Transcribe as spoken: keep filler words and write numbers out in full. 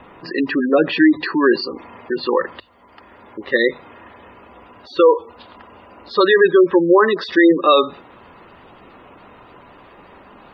into luxury tourism resort. Okay? So, Saudi Arabia is going from one extreme of